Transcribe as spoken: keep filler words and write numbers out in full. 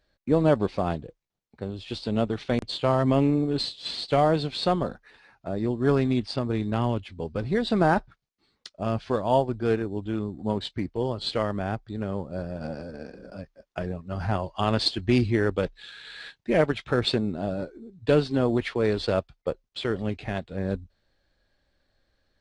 you'll never find it, because it's just another faint star among the stars of summer. Uh, you'll really need somebody knowledgeable. But here's a map uh, for all the good it will do most people, a star map. You know, uh, I, I don't know how honest to be here, but the average person uh, does know which way is up, but certainly can't uh,